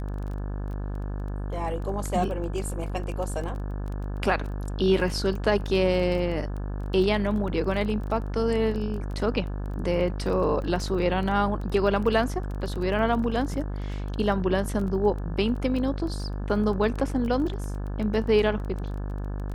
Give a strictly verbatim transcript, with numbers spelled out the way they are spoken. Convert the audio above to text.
Claro, ¿y cómo se va a permitir semejante cosa, no? Claro, y resulta que ella no murió con el impacto del choque. De hecho, la subieron a un... llegó la ambulancia, la subieron a la ambulancia y la ambulancia anduvo veinte minutos dando vueltas en Londres en vez de ir al hospital.